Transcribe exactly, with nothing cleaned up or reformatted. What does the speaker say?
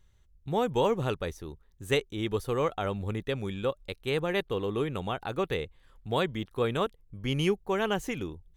মই বৰ ভাল পাইছো যে এই বছৰৰ আৰম্ভণিতে মূল্য একেবাৰে তললৈ নমাৰ আগতে মই বিটকোইনত বিনিয়োগ কৰা নাছিলোঁ।